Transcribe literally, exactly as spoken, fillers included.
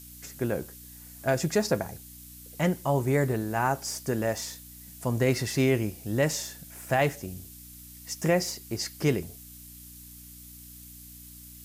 Hartstikke leuk. Uh, succes daarbij. En alweer de laatste les van deze serie, les vijftien. Stress is killing.